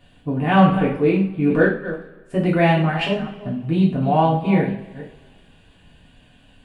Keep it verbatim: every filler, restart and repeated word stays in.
"Go down quickly, Hubert," said the Grand Marshal, "and lead them all here."